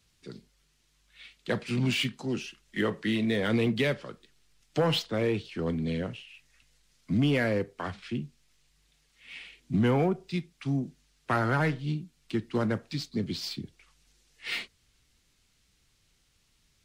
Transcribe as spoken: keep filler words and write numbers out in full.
και από τους μουσικούς οι οποίοι είναι ανεγκέφαλοι. Πώς θα έχει ο νέος μία επαφή με ό,τι του παράγει και του αναπτύσσει την ευαισθησία του.